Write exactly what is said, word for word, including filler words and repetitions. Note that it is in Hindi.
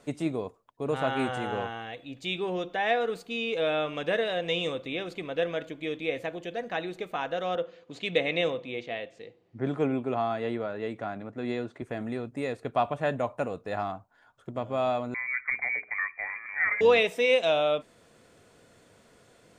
Ichigo, Kurosaki Ichigo. इचिगो होता है और उसकी मदर नहीं होती है, उसकी मदर मर चुकी होती है, ऐसा कुछ होता है ना, खाली उसके फादर और उसकी बहनें होती है शायद से। बिल्कुल बिल्कुल, हाँ यही बात, यही कहानी, मतलब ये उसकी फैमिली होती है, उसके पापा शायद डॉक्टर होते हैं, हाँ उसके पापा मतलब वो ऐसे आ,